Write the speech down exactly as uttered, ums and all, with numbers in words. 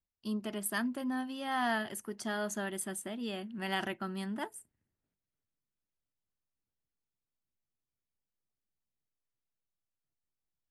Interesante, no había escuchado sobre esa serie. ¿Me la recomiendas?